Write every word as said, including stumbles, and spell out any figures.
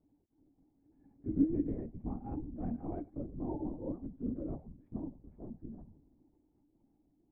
Gewöhne dir etwa an, dein Arbeitsplatz sauber, ordentlich zu hinterlassen. Schnauze von Finger.